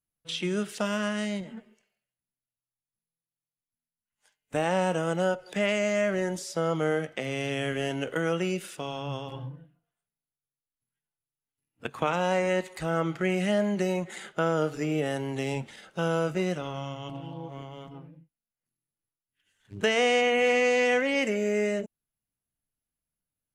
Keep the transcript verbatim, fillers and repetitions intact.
you find that on a pear in summer air in early fall, the quiet comprehending of the ending of it all. There it is.